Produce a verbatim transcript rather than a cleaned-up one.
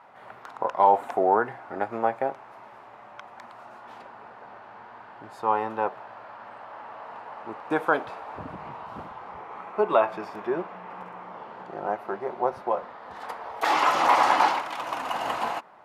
or all forward or nothing like that. And so I end up with different hood latches to do, and I forget what's what.